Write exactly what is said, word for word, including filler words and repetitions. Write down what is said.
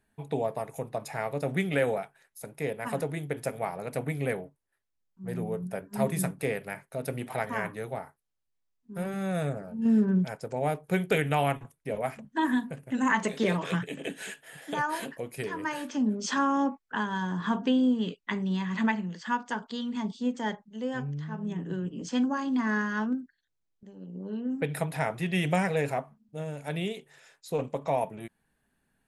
ตัวตอนคนตอนเช้าก็จะวิ่งเร็วอ่ะสังเกตนะเขาจะค่ะวิ่งเป็นจังหวะแล้วก็จะวิ่งเร็วอืไม่รู้มแต่อืมเท่าที่สังเกตนะก็จะมีพลังงานเยอะค่ะกว่าอืเออมอืม อาจจะเพราะว่าเพิ่งตื่นนอนเดี๋ยววะ น่าอาจจะเกี่ยวค่ะแล้ว โอเค ทำไมถึงชอบเอ่อฮอบบี้อันนี้คะทำไมถึงชอบจ็อกกิ้งแทนที่จะเลืออืกทำอย่างอื่นอย่างม เช่นว่ายน้ำหรือเป็นคำถามที่ดีมากเลยครับเอออันนี้ส่วนประกอบหรือ